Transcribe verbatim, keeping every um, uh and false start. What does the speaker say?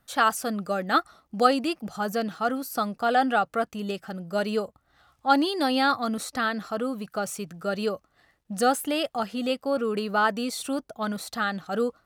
शासन गर्न वैदिक भजनहरू सङ्कलन र प्रतिलेखन गरियो अनि नयाँ अनुष्ठानहरू विकसित गरियो जसले अहिलेको रूढिवादी श्रुत अनुष्ठानहरू